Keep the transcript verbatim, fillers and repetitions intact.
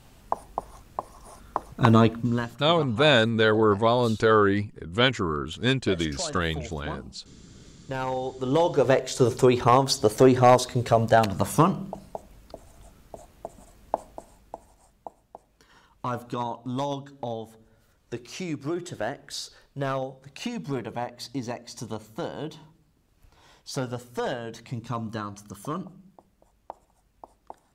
And I left. Now and then there were voluntary adventurers into these strange lands. Now the log of X to the three halves, the three halves can come down to the front. I've got log of the cube root of X. Now the cube root of X is X to the third. So the third can come down to the front.